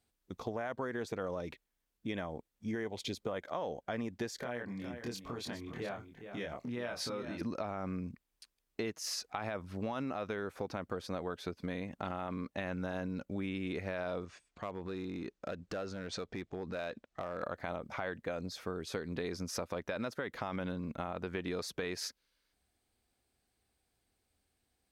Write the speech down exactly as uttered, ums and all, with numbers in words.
the collaborators that are like, you know, you're able to just be like, oh, I need this guy or I need this person. Yeah. Yeah. Yeah. Yeah. So, um, it's, I have one other full-time person that works with me. Um, and then we have probably a dozen or so people that are, are kind of hired guns for certain days and stuff like that. And that's very common in uh, the video space.